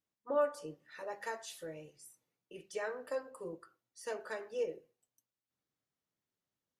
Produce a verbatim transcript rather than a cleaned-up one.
Martin had a catchphrase: "If Jan can cook, so can you".